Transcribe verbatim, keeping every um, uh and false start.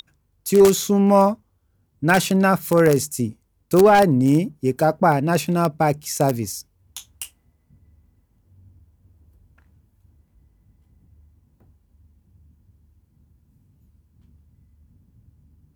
tí ó súnmọ́ National Forest tó wà ní ìkápá National Park Service.